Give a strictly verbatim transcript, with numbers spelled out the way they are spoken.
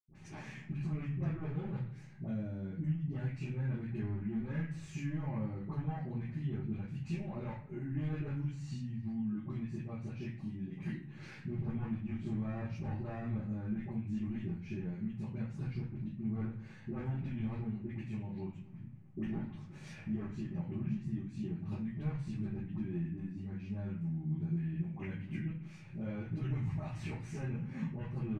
Sur les tables rondes euh, unidirectionnelles avec euh, Lionel sur euh, comment on écrit euh, de la fiction. Alors, euh, Lionel Davoust, si vous ne le connaissez pas, sachez qu'il écrit, notamment Les Dieux Sauvages, Port-d'Âme, euh, Les Contes Hybrides chez euh, Mitterberg, très chouette petite nouvelle, La Volonté du Dragon, Écriture dangereuse, et d'autres. Il y a aussi l'anthologie, il y a aussi le traducteur. Si vous êtes habitué des, des imaginales, vous, vous avez donc l'habitude euh, de le voir sur scène en train de